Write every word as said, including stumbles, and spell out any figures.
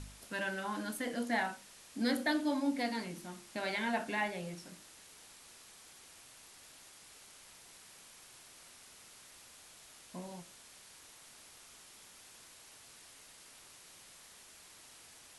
Pero no, no sé, o sea, no es tan común que hagan eso, que vayan a la playa y eso. Oh.